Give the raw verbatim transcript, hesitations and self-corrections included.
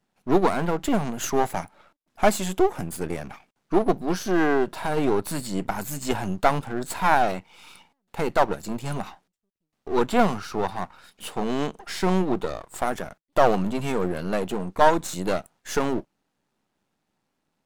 如果按照这样的说法，他其实都很自恋的。如果不是他有自己把自己很当盆菜，他也到不了今天了。我这样说哈，从生物的发展到我们今天有人类这种高级的生物，